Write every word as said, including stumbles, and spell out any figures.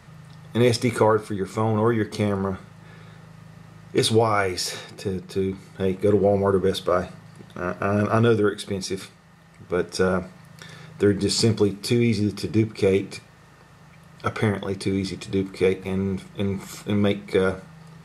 an S D card for your phone or your camera, it's wise to, to hey, go to Walmart or Best Buy. I, I, I know they're expensive, but uh, they're just simply too easy to duplicate, apparently too easy to duplicate and, and, and make uh,